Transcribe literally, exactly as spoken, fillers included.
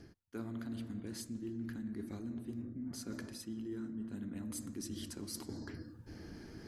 Daran kann ich beim besten Willen keinen Gefallen finden, sagte Celia mit einem ernsten Gesichtsausdruck.